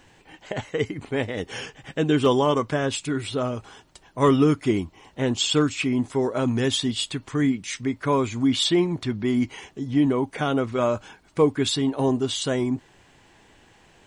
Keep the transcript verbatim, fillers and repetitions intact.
Amen. And there's a lot of pastors uh are looking and searching for a message to preach because we seem to be, you know, kind of uh focusing on the same